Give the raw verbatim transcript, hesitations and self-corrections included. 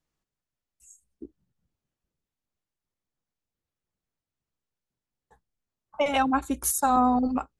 É uma ficção.